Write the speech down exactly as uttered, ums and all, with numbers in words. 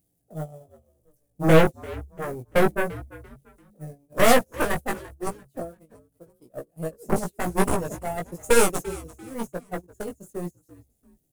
uh, notes and paper. And that's really charming and quirky. I had so much fun reading this now. I have to say, this is a series of, I would say it's a series of